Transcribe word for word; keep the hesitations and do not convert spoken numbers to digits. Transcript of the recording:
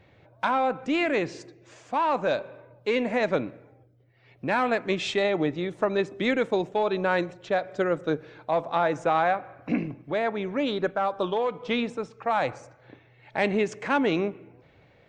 Our dearest Father in heaven. Now let me share with you from this beautiful forty-ninth chapter of, the, of Isaiah, where we read about the Lord Jesus Christ and his coming